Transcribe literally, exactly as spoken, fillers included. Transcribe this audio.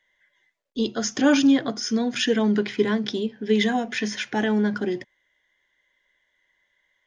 I ostrożnie odsunąwszy rąbek firanki, wyjrzała przez szparę na korytarz.